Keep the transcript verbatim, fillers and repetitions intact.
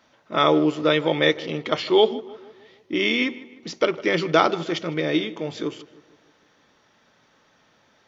ah, o uso da Invomec em cachorro. E espero que tenha ajudado vocês também aí com seus